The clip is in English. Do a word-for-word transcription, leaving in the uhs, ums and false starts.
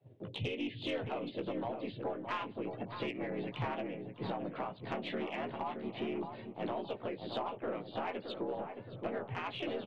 Katie Steerhouse is a multi-sport athlete at Saint Mary's Academy. He's on the cross-country and hockey teams and also plays soccer outside of school. But her passion is